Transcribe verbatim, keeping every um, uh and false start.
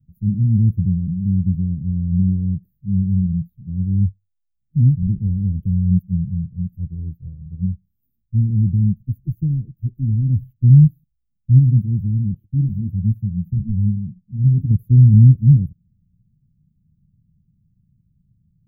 von innen solche Dinger, wie diese äh, New York, New England Rivalry. Ja. Oder, oder Giants und, und, und Cowboys oder was auch immer. Wo man irgendwie denkt, das ist ja, ja, das stimmt. Muss ich ganz ehrlich sagen, als Spieler habe ich halt nicht so empfunden, sondern meine Motivation war nie anders.